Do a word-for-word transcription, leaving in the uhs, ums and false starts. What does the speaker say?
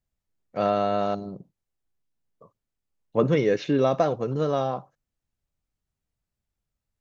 呃，馄饨也是啦，拌馄饨啦。